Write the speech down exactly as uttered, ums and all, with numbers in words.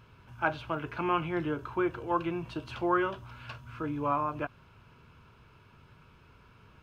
I just wanted to come on here and do a quick organ tutorial for you all. I've got